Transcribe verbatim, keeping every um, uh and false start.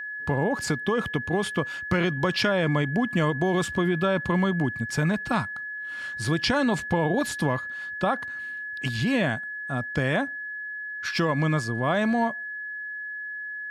Пророк – це той, хто просто передбачає майбутнє або розповідає про майбутнє. Це не так. Звичайно, в пророцтвах так, є те, що ми називаємо